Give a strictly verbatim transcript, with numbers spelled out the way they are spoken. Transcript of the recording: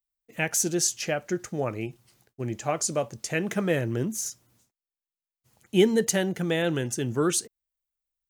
Exodus chapter twenty, when he talks about the Ten Commandments, in the Ten Commandments, in verse